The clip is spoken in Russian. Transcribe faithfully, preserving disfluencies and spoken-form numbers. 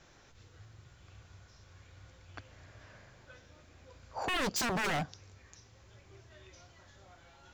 хуй тебе